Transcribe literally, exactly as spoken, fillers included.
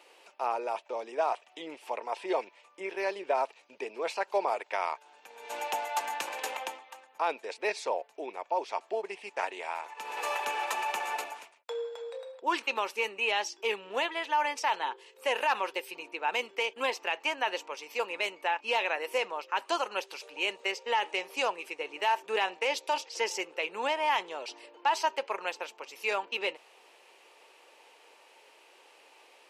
a la actualidad, información y realidad de nuestra comarca. Antes de eso, una pausa publicitaria. Últimos cien días en Muebles La Orensana. Cerramos definitivamente nuestra tienda de exposición y venta y agradecemos a todos nuestros clientes la atención y fidelidad durante estos sesenta y nueve años. Pásate por nuestra exposición y ven.